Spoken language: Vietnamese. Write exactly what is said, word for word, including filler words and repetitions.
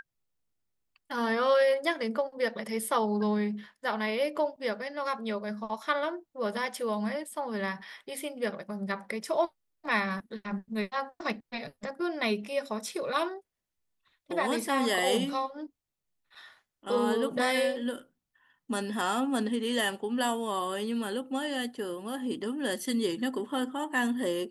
Trời ơi, nhắc đến công việc lại thấy sầu rồi. Dạo này ấy, công việc ấy nó gặp nhiều cái khó khăn lắm. Vừa ra trường ấy, xong rồi là đi xin việc lại còn gặp cái chỗ mà làm người ta kế hoạch người ta cứ này kia khó chịu lắm. Thế bạn Ủa thì sao sao, có ổn vậy? không? Ờ, Ừ, lúc mới đây. lúc, mình hả mình thì đi làm cũng lâu rồi nhưng mà lúc mới ra trường á thì đúng là xin việc nó cũng hơi khó khăn thiệt.